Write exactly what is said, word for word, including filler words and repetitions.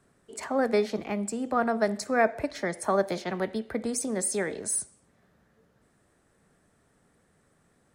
Television and De Bonaventura Pictures Television would be producing the series.